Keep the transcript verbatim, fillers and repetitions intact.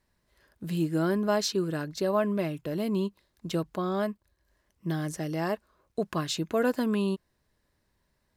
Vegan वा शिवराक जेवण मेळटलें न्ही जपान? नाजाल्यार उपाशीं पडत आमी.